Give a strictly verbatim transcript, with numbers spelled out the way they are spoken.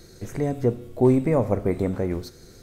इसलिए आप जब कोई भी ऑफ़र पेटीएम का यूज़